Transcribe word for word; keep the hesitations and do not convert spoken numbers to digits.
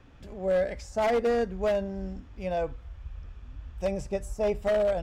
we're excited when, you know, things get safer and